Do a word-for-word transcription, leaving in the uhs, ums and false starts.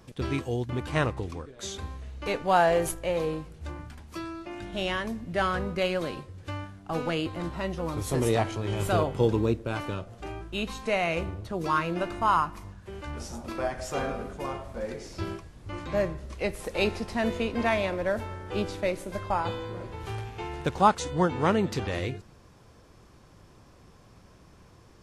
of the old mechanical works. It was a hand-done daily, a weight and pendulum system. So somebody system. actually had so to pull the weight back up. Each day to wind the clock. This is the back side of the clock face. The, it's eight to ten feet in diameter, each face of the clock. The clocks weren't running today.